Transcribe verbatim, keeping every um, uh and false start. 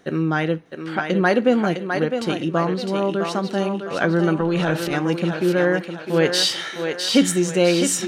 It might have it might, it might have been like it might have been like E-Bombs World or something. I remember we had a family computer, which which kids these days